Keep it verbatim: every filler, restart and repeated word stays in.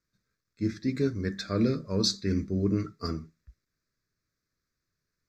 Giftige Metalle aus dem Boden an.